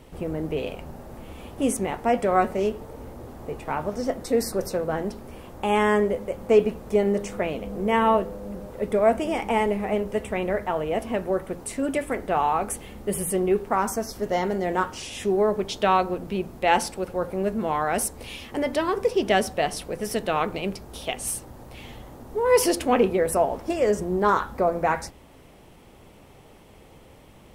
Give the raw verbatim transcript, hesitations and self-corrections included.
human being. He's met by Dorothy. They travel to, to Switzerland, and they begin the training. Now, Dorothy and, and the trainer, Elliot, have worked with two different dogs. This is a new process for them, and they're not sure which dog would be best with working with Morris. And the dog that he does best with is a dog named Kiss. Morris is twenty years old. He is not going back to